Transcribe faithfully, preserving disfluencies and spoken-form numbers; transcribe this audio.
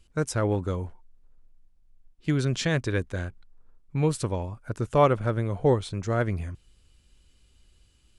That's how we'll go." He was enchanted at that, most of all at the thought of having a horse and driving him.